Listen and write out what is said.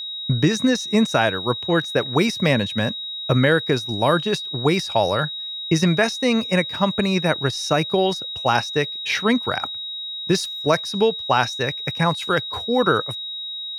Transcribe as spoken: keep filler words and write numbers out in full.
Business Insider reports that Waste Management, America's largest waste hauler, is investing in a company that recycles plastic shrink wrap. This flexible plastic accounts for a quarter of